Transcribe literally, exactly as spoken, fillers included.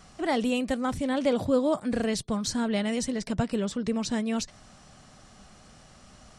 el Día Internacional del Juego Responsable. A nadie se le escapa que en los últimos años